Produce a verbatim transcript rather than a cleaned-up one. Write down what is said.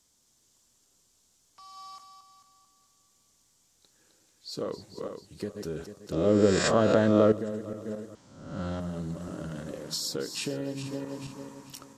So, uh, you get the, the logo, the tri-band logo, um, and it's searching,